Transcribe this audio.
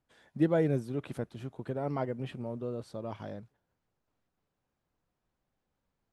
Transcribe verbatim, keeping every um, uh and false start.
دي بقى ينزلوك يفتشوك وكده. انا ما عجبنيش الموضوع ده الصراحة يعني.